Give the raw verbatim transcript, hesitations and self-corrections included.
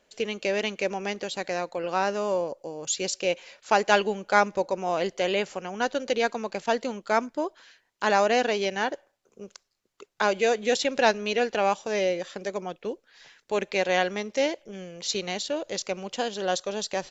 tienen que ver en qué momento se ha quedado colgado o, o si es que falta algún campo como el teléfono. Una tontería como que falte un campo a la hora de rellenar. Ah, Yo, yo siempre admiro el trabajo de gente como tú, porque realmente mm, sin eso es que muchas de las cosas que